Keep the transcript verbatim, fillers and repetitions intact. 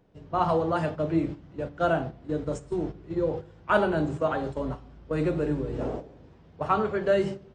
maaha wallahi qabiil iyo qaran iyo dastuur iyo calan aan difaacayo toona way ga bari weeyaan waxaan u xidhay